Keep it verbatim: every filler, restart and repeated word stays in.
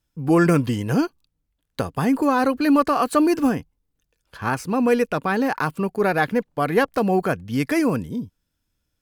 बोल्न दिइनँ? तपाईँको आरोपले म त अचम्मित भएँ। खासमा मैले तपाईँलाई आफ्नो कुरा राख्ने पर्याप्त मौका दिएकै हो नि।